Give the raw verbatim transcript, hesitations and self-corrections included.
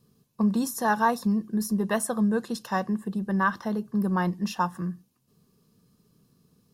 Um dies zu erreichen, müssen wir bessere Möglichkeiten für die benachteiligten Gemeinden schaffen.